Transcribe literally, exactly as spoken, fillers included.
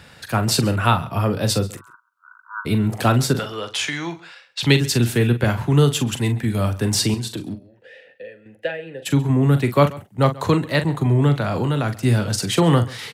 grænse, man har. Og altså en grænse, der hedder tyve smittetilfælde per hundrede tusind indbyggere den seneste uge. Der er enogtyve kommuner. Det er godt nok kun atten kommuner, der er underlagt de her restriktioner.